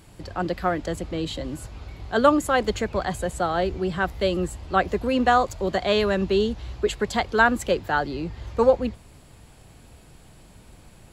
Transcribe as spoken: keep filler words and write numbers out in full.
under current designations. Alongside the triple S S I, we have things like the Green Belt or the A O M B, which protect landscape value, but what we